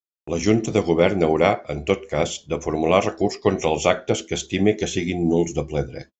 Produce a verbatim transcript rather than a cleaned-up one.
La Junta de Govern haurà, en tot cas, de formular recurs contra els actes que estime que siguin nuls de ple dret.